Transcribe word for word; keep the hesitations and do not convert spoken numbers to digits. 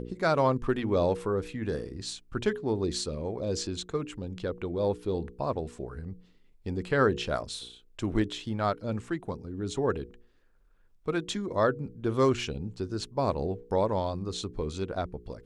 He got on pretty well for a few days, particularly so as his coachman kept a well-filled bottle for him in the carriage house, to which he not unfrequently resorted. But a too ardent devotion to this bottle brought on the supposed apoplexy.